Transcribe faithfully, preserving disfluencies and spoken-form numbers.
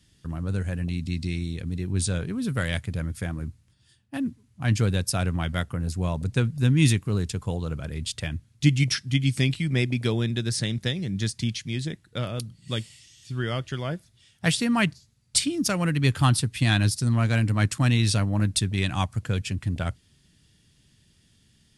My mother had an E D D. I mean, it was a it was a very academic family, and I enjoyed that side of my background as well. But the the music really took hold at about age ten. Did you did you think you maybe go into the same thing and just teach music uh, like throughout your life? Actually, in my teens, I wanted to be a concert pianist, and then when I got into my twenties, I wanted to be an opera coach and conductor.